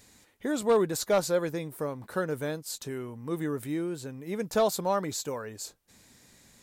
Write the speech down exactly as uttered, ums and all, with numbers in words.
Here's where we discuss everything from current events to movie reviews and even tell some Army stories.